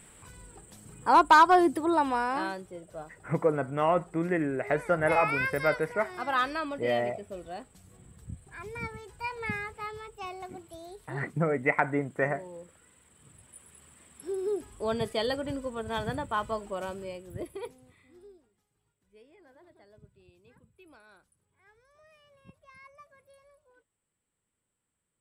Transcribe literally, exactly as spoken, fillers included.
اما بابا يتبلما اه சரிப்பா كنا بنقعد طول الحصه نلعب ونسيبها تشرح அப்புறம் அண்ணா மட்டும் ஏன் வைக்க சொல்ற அண்ணா விட்ட நான் தாமா செல்லகுட்டி நோ دي حد انتهى ஒண்ணு செல்லகுட்டின்னு கூப்பிடுறனால தான் பாப்பாக்கு பொறாமையா இருக்குது ஜெயல தான் செல்லகுட்டி நீ குட்டிமா